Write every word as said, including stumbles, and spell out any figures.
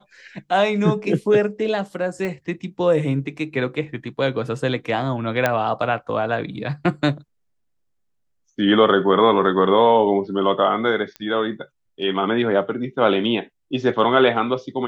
Ay, no, qué fuerte la frase de este tipo de gente que creo que este tipo de cosas se le quedan a uno grabada para toda la vida. Sí, lo recuerdo, lo recuerdo como si me lo acaban de decir ahorita. Eh, mamá me dijo, ya perdiste, vale mía. Y se fueron alejando así como